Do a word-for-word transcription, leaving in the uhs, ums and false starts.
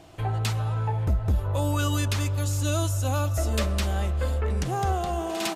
Or will we pick ourselves up tonight? And I